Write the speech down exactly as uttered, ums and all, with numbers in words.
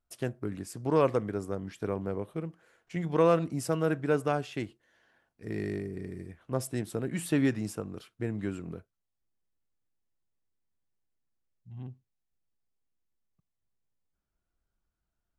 kent bölgesi. Buralardan biraz daha müşteri almaya bakıyorum. Çünkü buraların insanları biraz daha şey, eee, nasıl diyeyim sana, üst seviyede insanlar benim gözümde. Hı hı.